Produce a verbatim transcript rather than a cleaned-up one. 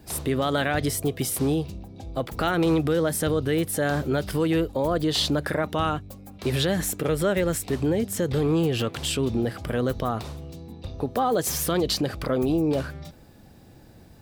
співала радісні пісні, об камінь билася водиця, на твою одіж накрапа, і вже спрозоріла спідниця до ніжок чудних прилипа. Купалась в сонячних проміннях,